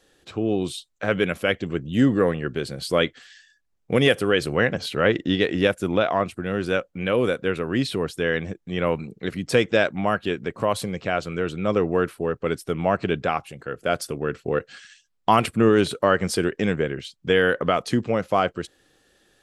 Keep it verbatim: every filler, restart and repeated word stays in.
tools have been effective with you growing your business? Like, when you have to raise awareness, right? You get, you have to let entrepreneurs that know that there's a resource there. And, you know, if you take that market, the crossing the chasm, there's another word for it, but it's the market adoption curve. That's the word for it. Entrepreneurs are considered innovators. They're about two point five percent